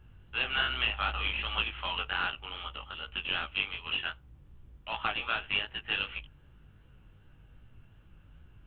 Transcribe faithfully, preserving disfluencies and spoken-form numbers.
ضمناً محورهای شمالی فاقد هر گونه مداخلات جوی می باشند. آخرین وضعیت ترافیک